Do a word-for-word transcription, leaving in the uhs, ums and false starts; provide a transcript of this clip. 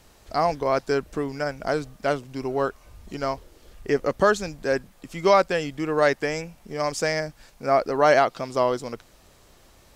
I don't go out there to prove nothing. I just, I just do the work, you know. If a person that, if you go out there and you do the right thing, you know what I'm saying, the right outcome's always going to